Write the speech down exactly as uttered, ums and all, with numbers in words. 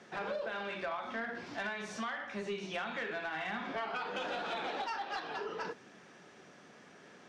I have a family doctor, and I'm smart because he's younger than I am.